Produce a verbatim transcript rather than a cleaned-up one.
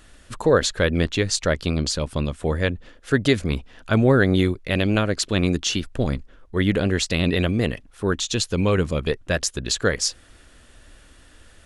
"Of course," cried Mitya, striking himself on the forehead. "Forgive me. I'm worrying you, and am not explaining the chief point, or you'd understand in a minute, for it's just the motive of it that's the disgrace."